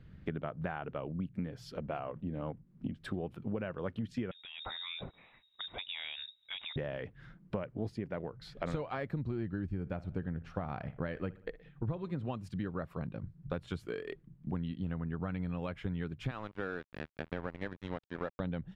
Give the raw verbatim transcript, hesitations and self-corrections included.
Get about that, about weakness, about, you know, you're too old for whatever. Like you see it. Day, but we'll see if that works. I don't so know. I completely agree with you that that's what they're going to try, right? Like Republicans want this to be a referendum. That's just when you, you know, when you're running an election, you're the challenger, and, and they're running everything you want to be a referendum.